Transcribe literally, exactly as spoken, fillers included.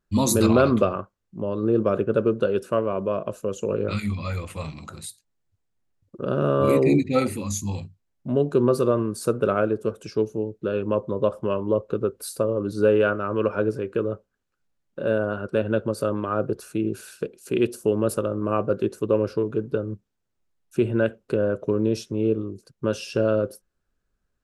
من مصدر على طول. المنبع. ما هو النيل بعد كده بيبدأ يتفرع بقى أفرع صغيرة. ايوه ايوه فاهمك يا اسطى. وايه آه. تاني طيب في اسوان؟ ممكن مثلا السد العالي تروح تشوفه، تلاقي مبنى ضخم عملاق كده، تستغرب ازاي يعني عملوا حاجة زي كده. آه، هتلاقي هناك مثلا معابد في في, في إدفو مثلا، معبد إدفو ده مشهور جدا. في هناك آه، كورنيش نيل تتمشى،